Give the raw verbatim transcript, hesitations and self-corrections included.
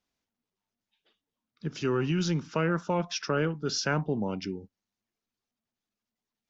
If you are using Firefox, try out the sample module.